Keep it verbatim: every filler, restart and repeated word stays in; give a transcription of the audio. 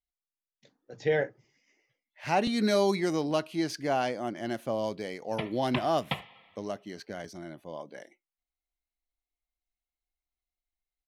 Let's hear it. How do you know you're the luckiest guy on N F L All Day, or one of the luckiest guys on N F L All Day?